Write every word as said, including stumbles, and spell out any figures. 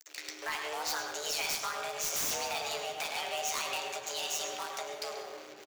But most of these respondents similarly rate that a race identity is important too.